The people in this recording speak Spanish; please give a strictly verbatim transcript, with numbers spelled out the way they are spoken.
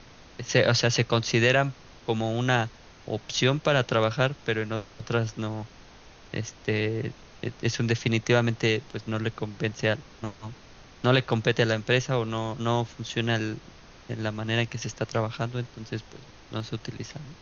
Se, o sea, se consideran como una opción para trabajar, pero en otras no. Este, es un definitivamente, pues no le convence a, no, no le compete a la empresa o no, no funciona el, en la manera en que se está trabajando, entonces pues no se utiliza, ¿no?